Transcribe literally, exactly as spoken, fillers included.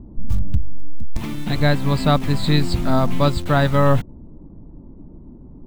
Hi guys, what's up? This is uh, bus driver